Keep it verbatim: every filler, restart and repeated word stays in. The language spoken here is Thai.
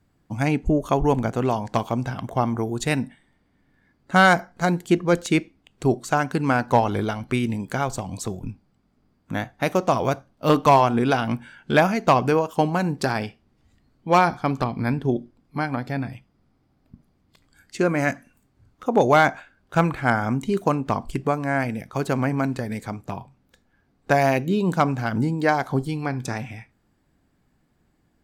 ให้ผู้เข้าร่วมการทดลองตอบคำถามความรู้เช่นถ้าท่านคิดว่าชิปถูกสร้างขึ้นมาก่อนหรือหลังปีหนึ่งพันเก้าร้อยยี่สิบนะให้เขาตอบว่าเออก่อนหรือหลังแล้วให้ตอบด้วยว่าเขามั่นใจว่าคำตอบนั้นถูกมากน้อยแค่ไหนเชื่อไหมฮะเขาบอกว่าคำถามที่คนตอบคิดว่าง่ายเนี่ยเขาจะไม่มั่นใจในคำตอบแต่ยิ่งคำถามยิ่งยากเขายิ่งมั่นใจฮะ